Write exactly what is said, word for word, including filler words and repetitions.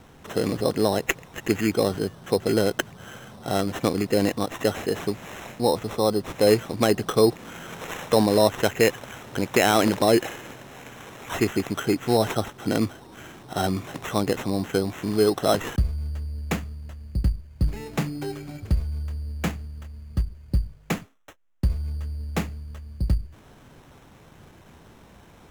term as I'd like to give you guys a proper look. Um, it's not really doing it much justice. So what I've decided to do, I've made the call, don my life jacket, I'm going to get out in the boat, see if we can creep right up on them, um, and try and get some on film from real close.